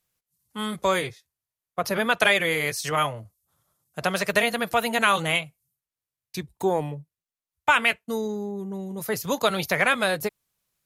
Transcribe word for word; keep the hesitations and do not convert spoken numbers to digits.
Hum, pois. Pode ser bem matreiro esse João. Então, mas a Catarina também pode enganá-lo, não é? Tipo como? Pá, mete no, no, no Facebook ou no Instagram a dizer